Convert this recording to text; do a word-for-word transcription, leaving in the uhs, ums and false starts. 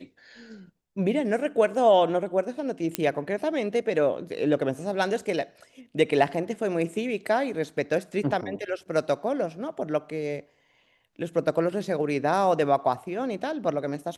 Mira, no recuerdo, no recuerdo esa noticia concretamente, pero eh, lo que me estás hablando es que la- de que la gente fue muy cívica y respetó Ujú. estrictamente los protocolos, ¿no? Por lo que los protocolos de seguridad o de evacuación y tal, por lo que me estás